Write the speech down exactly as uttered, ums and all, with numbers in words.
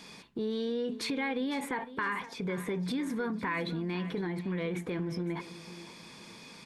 e tiraria essa parte dessa desvantagem, né, que nós mulheres temos no mercado.